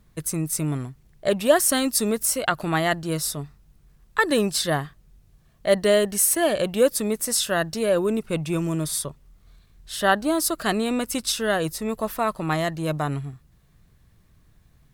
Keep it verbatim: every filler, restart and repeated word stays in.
tintim no. Adua san tumi te akomayade so. Adenkyira, ɛda adi sɛ adua tumi te srade a ɛwɔ nipadua mu no so. Srade nso ka nneɛma titire a etumi kɔfa akomayade ba no ho.